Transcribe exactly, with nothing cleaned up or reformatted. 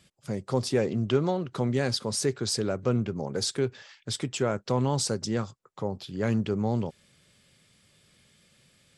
enfin, quand il y a une demande, combien est-ce qu'on sait que c'est la bonne demande? Est-ce que, est-ce que tu as tendance à dire quand il y a une demande,